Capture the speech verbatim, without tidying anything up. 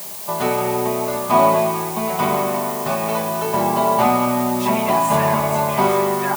G S sounds music